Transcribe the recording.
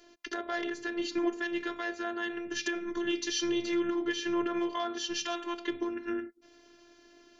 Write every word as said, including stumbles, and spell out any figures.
Dabei ist er nicht notwendigerweise an einen bestimmten politischen, ideologischen oder moralischen Standort gebunden.